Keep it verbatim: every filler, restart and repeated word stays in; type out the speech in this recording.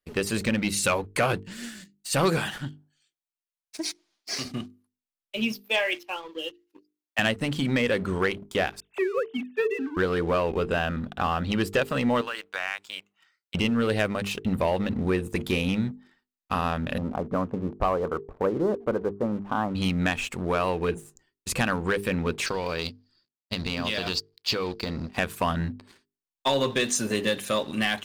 This is gonna be so good. So good. He's very talented. And I think he made a great guess. Really well with them. Um, he was definitely more laid back. He he didn't really have much involvement with the game. Um, and I don't think he's probably ever played it, but at the same time, he meshed well with just kind of riffing with Troy and being able yeah. to just joke and have fun. All the bits that they did felt natural